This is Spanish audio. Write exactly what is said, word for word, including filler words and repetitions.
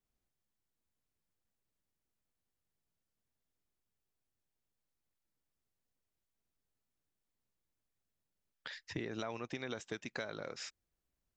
Sí, es la uno tiene la estética de las,